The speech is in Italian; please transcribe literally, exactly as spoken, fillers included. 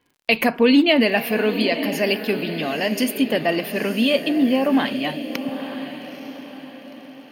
È capolinea della ferrovia Casalecchio-Vignola gestita dalle Ferrovie Emilia-Romagna.